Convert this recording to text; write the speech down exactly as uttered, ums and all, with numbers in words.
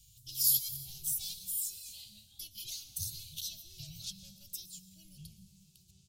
Ils suivront celle-ci depuis un train qui roulera aux côtés du peloton.